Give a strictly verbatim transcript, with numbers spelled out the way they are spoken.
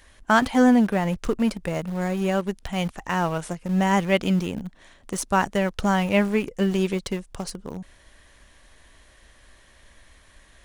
Aunt Helen and Granny put me to bed, where I yelled with pain for hours like a mad Red Indian, despite their applying every alleviative possible.